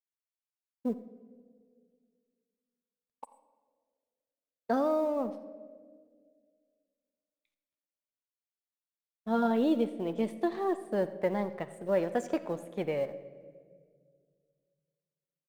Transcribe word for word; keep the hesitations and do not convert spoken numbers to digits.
うん。ああ。ああ、いいですね。ゲストハウスってなんかすごい私結構好きで。